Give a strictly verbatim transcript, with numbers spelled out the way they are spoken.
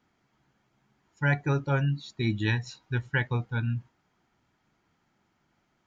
Freckleton stages, the Freckleton